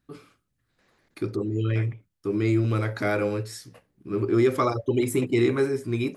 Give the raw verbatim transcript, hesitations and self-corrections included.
Que eu tomei, tomei uma na cara antes. Eu eu ia falar, tomei sem querer, mas ninguém